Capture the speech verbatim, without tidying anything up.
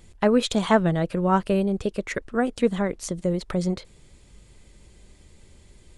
I wish to heaven I could walk in and take a trip right through the hearts of those present.